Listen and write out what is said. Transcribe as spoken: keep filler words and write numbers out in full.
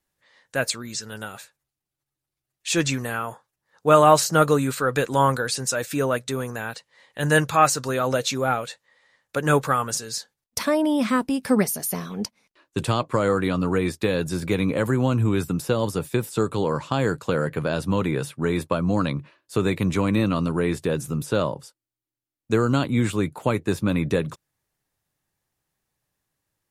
That's reason enough. Should you now? Well, I'll snuggle you for a bit longer since I feel like doing that, and then possibly I'll let you out. But no promises. Tiny, happy Carissa sound. The top priority on the Raised Deads is getting everyone who is themselves a fifth circle or higher cleric of Asmodeus raised by morning so they can join in on the Raised Deads themselves. There are not usually quite this many dead